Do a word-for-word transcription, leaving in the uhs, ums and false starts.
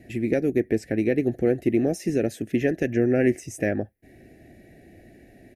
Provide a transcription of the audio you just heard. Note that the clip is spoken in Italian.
Ha specificato che per scaricare i componenti rimossi sarà sufficiente aggiornare il sistema.